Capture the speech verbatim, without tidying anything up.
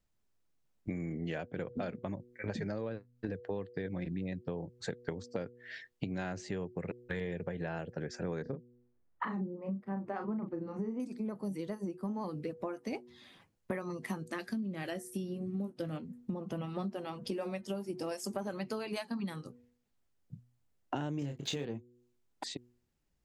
Mm, ya, pero a ver, vamos, relacionado al deporte, movimiento, o sea, ¿te gusta gimnasio, correr, bailar, tal vez algo de eso? A mí me encanta, bueno, pues no sé si lo consideras así como deporte, pero me encanta caminar así un montonón, montonón, montonón, kilómetros y todo eso, pasarme todo el día caminando. Ah, mira, qué chévere. Sí,